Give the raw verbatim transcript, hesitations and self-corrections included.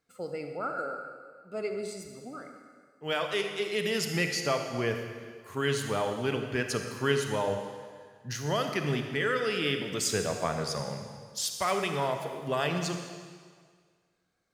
they were, but it was just boring. Well, it, it is mixed up with Criswell, little bits of Criswell, drunkenly barely able to sit up on his own, spouting off lines of